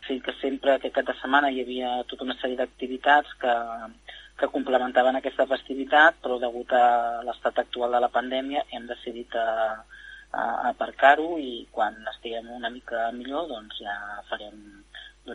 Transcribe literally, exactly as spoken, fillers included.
O sigui que sempre aquest cap de setmana hi havia tota una sèrie d'activitats que, que complementaven aquesta festivitat, però degut a l'estat actual de la pandèmia hem decidit a, a aparcar-ho i quan estiguem una mica millor doncs ja farem